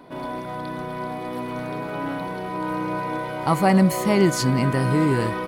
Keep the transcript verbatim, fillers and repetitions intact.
Auf einem Felsen in der Höhe